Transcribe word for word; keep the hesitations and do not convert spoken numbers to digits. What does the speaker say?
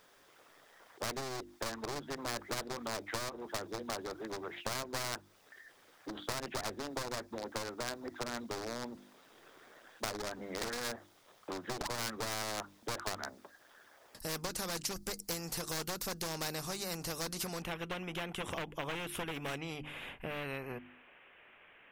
ولی امروز این مطلب رو ناچار رو فضای مجازی گذاشتم و دوستانی که از این بابت معترضن میتونن به اون بیانیه رجوع کنن و بخوانند. با توجه به انتقادات و دامنه های انتقادی که منتقدان میگن که آقای سلیمانی